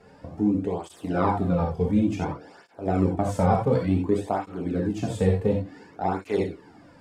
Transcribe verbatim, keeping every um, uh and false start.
appunto stilato dalla provincia l'anno passato, e in quest'anno duemiladiciassette ha anche